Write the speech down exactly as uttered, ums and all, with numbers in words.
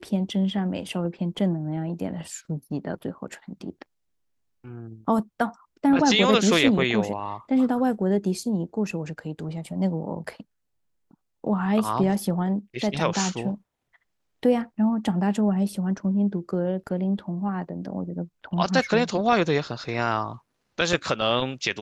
偏真善美稍微偏正能量一点的书籍的最后传递的。嗯，哦，到但是外国的迪士尼故事，啊、但是到外国的迪士尼故事我是可以读下去，那个我 OK。我还比较喜欢在长大之后，啊、对呀、啊，然后长大之后我还喜欢重新读格格林童话等等，我觉得童话。啊，但格林童话有的也很黑暗啊，但是可能解读